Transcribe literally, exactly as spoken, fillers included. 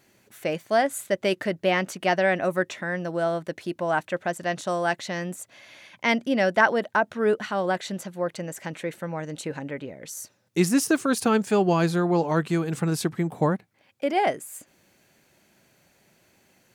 faithless, that they could band together and overturn the will of the people after presidential elections. And, you know, that would uproot how elections have worked in this country for more than two hundred years. Is this the first time Phil Weiser will argue in front of the Supreme Court? It is.